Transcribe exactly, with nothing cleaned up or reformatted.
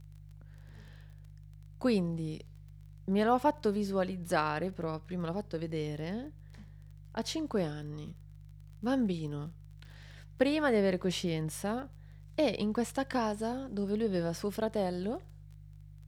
Quindi me l'ho fatto visualizzare proprio, me l'ho fatto vedere a cinque anni, bambino, prima di avere coscienza, e in questa casa dove lui aveva suo fratello